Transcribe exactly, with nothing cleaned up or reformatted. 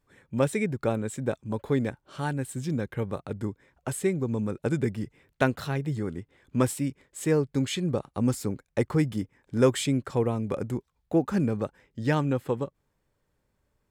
ꯃꯁꯤꯒꯤ ꯗꯨꯀꯥꯟ ꯑꯁꯤꯗ ꯃꯈꯣꯏꯅ ꯍꯥꯟꯅ ꯁꯤꯖꯤꯟꯅꯈ꯭ꯔꯕ ꯑꯗꯨ ꯑꯁꯦꯡꯕ ꯃꯃꯜ ꯑꯗꯨꯗꯒꯤ ꯇꯪꯈꯥꯏꯗ ꯌꯣꯜꯂꯤ꯫ ꯃꯁꯤ ꯁꯦꯜ ꯇꯨꯡꯁꯤꯟꯕ ꯑꯃꯁꯨꯡ ꯑꯩꯈꯣꯏꯒꯤ ꯂꯧꯁꯤꯡ ꯈꯧꯔꯥꯡꯕ ꯑꯗꯨ ꯀꯣꯛꯍꯟꯅꯕ ꯌꯥꯝꯅ ꯐꯕ